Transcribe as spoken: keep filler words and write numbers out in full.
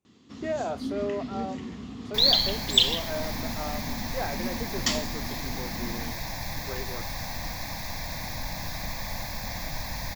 Yeah, so, um, so yeah, thank you, and, um, yeah, I mean, I think there's all sorts of people doing great work